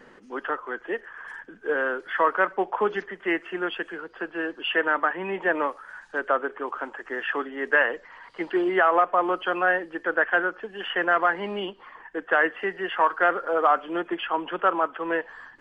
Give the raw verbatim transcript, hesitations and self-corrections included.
বৈঠক হয়েছে। সরকার পক্ষ যেটি চেয়েছিল সেটি হচ্ছে যে সেনাবাহিনী যেন তাদেরকে ওখান থেকে সরিয়ে দেয়, কিন্তু এই আলাপ আলোচনায় যেটা দেখা যাচ্ছে যে সেনাবাহিনী চাইছে যে সরকার রাজনৈতিক সমঝোতার মাধ্যমে